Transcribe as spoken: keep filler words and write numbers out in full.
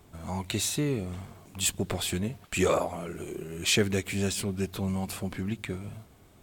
encaissé, euh, disproportionné. Puis alors, le chef d'accusation de détournement de fonds publics... Euh,